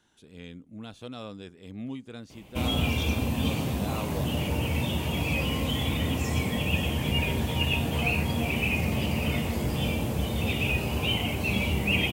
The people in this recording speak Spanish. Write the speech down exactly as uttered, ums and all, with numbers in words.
En una zona donde es muy transitada, el agua.